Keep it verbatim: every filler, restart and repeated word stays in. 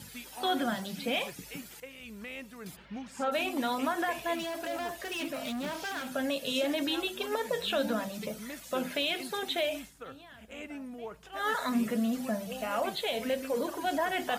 શોધવાની છે. હવે નવમા દાખલાની આપણે વાત કરીએ તો અહીંયા પણ આપણને a અને b ની કિંમત જ શોધવાની છે, પણ ફેર શું છે? ત્રણ અંકની સંખ્યાઓ છે એટલે થોડુંક વધારે